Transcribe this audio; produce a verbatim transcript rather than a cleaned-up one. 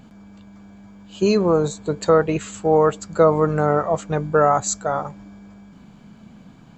He was the thirty-fourth Governor of Nebraska.